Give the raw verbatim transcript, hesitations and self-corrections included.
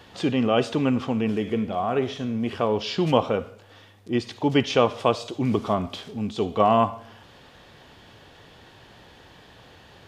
Zu den Leistungen von dem legendarischen Michael Schumacher ist Kubica fast unbekannt und sogar